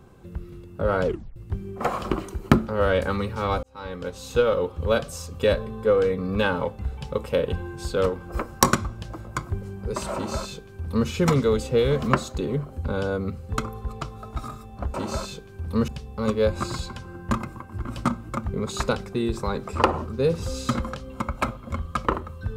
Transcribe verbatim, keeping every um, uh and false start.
Alright. Alright, and we have our timer, so let's get going now. Okay, so this piece, I'm assuming goes here, it must do. Um, piece, I'm I guess we must stack these like this.